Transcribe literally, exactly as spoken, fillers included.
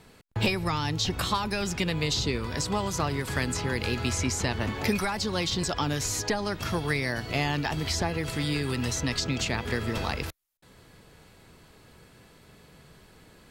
Hey, Ron, Chicago's gonna miss you, as well as all your friends here at A B C seven. Congratulations on a stellar career, and I'm excited for you in this next new chapter of your life.